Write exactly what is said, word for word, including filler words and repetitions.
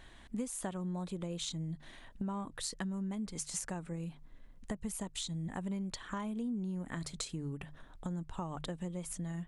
This subtle modulation marked a momentous discovery, the perception of an entirely new attitude on the part of her listener.